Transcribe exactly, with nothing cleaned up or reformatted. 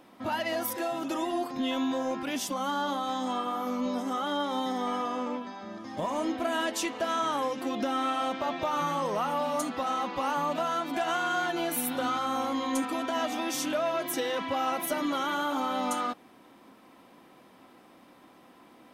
Повестка вдруг к нему пришла. Он прочитал, куда попал, а он попал в Афганистан. Куда ж вы шлете пацана?